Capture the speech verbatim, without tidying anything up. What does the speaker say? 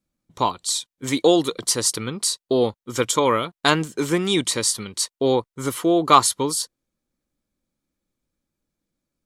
parts: the Old Testament, or the Torah, and the New Testament, or the four Gospels.